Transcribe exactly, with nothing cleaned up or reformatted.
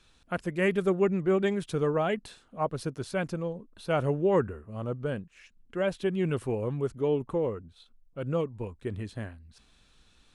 At the gate of the wooden buildings to the right, opposite the sentinel, sat a warder on a bench, dressed in uniform with gold cords, a notebook in his hands.